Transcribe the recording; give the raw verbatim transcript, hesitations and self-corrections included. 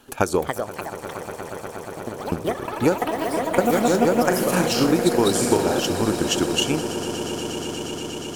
تظاهر یا اگه تجربه بازی با بچه‌ها رو داشته باشیم